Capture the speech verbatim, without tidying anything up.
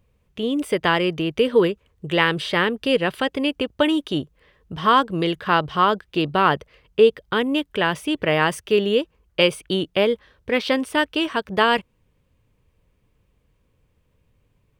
तीन सितारे देते हुए ग्लैमशैम के रफ़त ने टिप्पणी की, भाग मिल्खा भाग के बाद एक अन्य क्लासी प्रयास के लिए एस ई एल प्रशंसा के हकदार